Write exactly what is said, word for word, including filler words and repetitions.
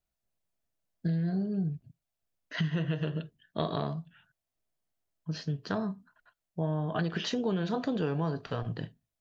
음, 어, 어. 어, 진짜? 와, 아니, 그 친구는 산 탄지 얼마나 됐다는데?